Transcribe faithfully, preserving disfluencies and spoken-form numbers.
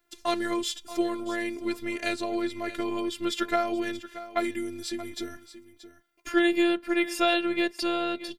I'm your host, Thorn Rain. With me, as always, my co-host, Mister Kyle Wynn. How you doing this evening, sir? Pretty good. Pretty excited we get uh, to